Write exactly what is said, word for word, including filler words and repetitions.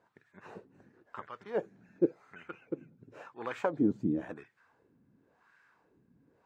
Kapatıyor. Ulaşamıyorsun yani.